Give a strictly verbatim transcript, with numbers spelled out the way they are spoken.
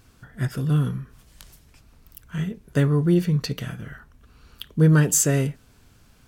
at the loom, right? They were weaving together. We might say